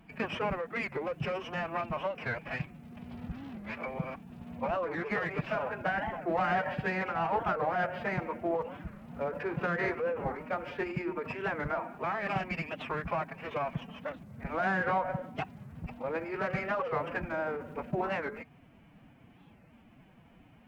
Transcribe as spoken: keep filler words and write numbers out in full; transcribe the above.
You can sort of agree to let Joe's man run the whole campaign. So, uh, well, you're hearing something back before I have to see him, and I hope I will have to see him before uh, two thirty, but when he comes to see you, but you let me know. Larry and I are meeting at three o'clock in his office. In Larry's office? Yeah. Well, then you let me know something uh, before then.